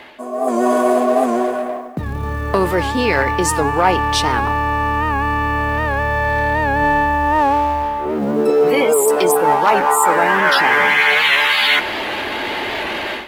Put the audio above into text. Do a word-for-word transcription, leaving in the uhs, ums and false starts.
Over here is the right channel. This is the right surround channel.